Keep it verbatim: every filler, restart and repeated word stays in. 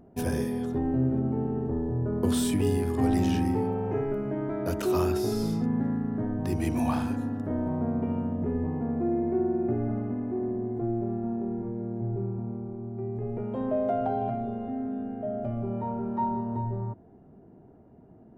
Faire, poursuivre léger la trace des mémoires.